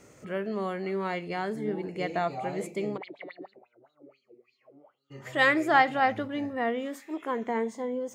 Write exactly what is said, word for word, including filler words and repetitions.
Learn more new ideas you will get after visiting my channel. Friends, I try to bring very useful contents and use